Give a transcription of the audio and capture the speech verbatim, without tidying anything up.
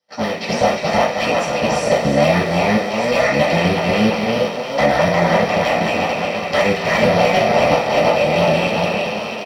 Just like that pizza piece sitting there, there, and I'm not